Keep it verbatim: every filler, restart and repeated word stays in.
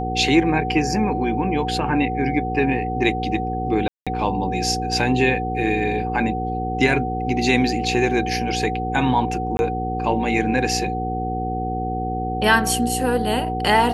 Şehir merkezi mi uygun yoksa hani Ürgüp'te mi direkt gidip böyle kalmalıyız? Sence e, hani diğer gideceğimiz ilçeleri de düşünürsek en mantıklı kalma yeri neresi? Yani şimdi şöyle, eğer